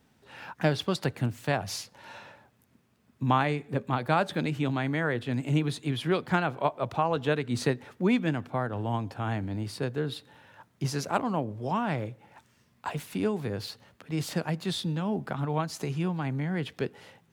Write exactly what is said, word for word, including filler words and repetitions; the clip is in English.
I was supposed to confess my that my God's going to heal my marriage. And, and he was he was real kind of apologetic. He said, we've been apart a long time. And he said, there's, he says, I don't know why I feel this. But he said, I just know God wants to heal my marriage. But